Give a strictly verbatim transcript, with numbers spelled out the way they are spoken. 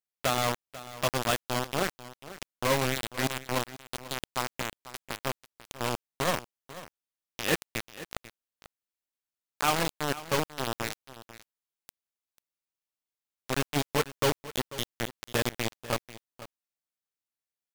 style of a lifelong learner, growing, how is your social life? What is your social dedicated